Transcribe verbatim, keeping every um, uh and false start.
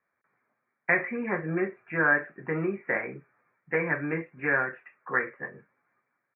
As he has misjudged Denise, they have misjudged Grayson.